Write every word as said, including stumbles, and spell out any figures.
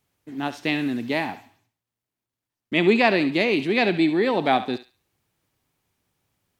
not standing in the gap. Man, we got to engage. We got to be real about this.